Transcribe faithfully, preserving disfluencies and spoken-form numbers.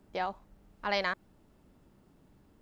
เดี๋ยวอะไรนะ